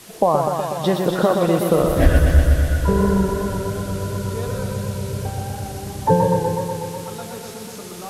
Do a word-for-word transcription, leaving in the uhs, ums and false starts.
Why? Just to cover this up.